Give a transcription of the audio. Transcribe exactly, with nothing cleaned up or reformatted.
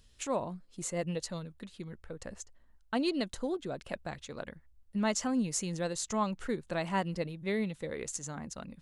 "Draw," he said in a tone of good-humoured protest. "I needn't have told you I'd kept back your letter, and my telling you seems rather strong proof that I hadn't any very nefarious designs on you."